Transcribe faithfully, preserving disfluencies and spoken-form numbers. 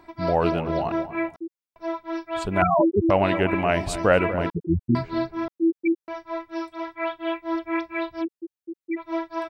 more than one. So now if I want to go to my spread of my distribution,